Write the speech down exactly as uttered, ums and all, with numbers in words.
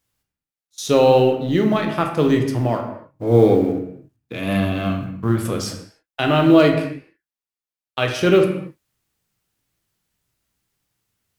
So you might have to leave tomorrow. Oh, damn. Ruthless. And I'm like, I should have